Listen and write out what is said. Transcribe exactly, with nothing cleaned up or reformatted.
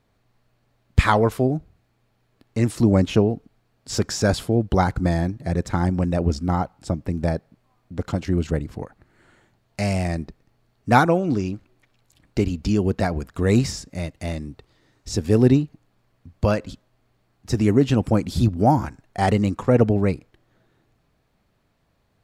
powerful, influential, successful black man at a time when that was not something that the country was ready for. And not only did he deal with that with grace and, and civility, but he, to the original point, he won at an incredible rate.